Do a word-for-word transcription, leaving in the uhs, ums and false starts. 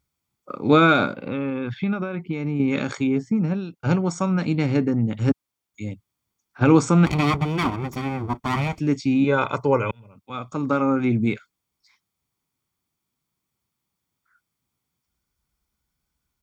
وفي نظرك يعني يا أخي ياسين، هل هل وصلنا إلى هذا الن هذا يعني هل وصلنا إلى هذا النوع مثلًا من البطاريات التي هي أطول عمرًا وأقل ضررًا للبيئة؟